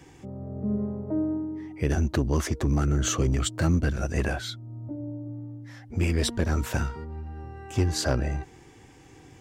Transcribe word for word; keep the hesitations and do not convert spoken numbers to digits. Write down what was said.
Eran tu voz y tu mano en sueños tan verdaderas. Vive, esperanza. ¿Quién sabe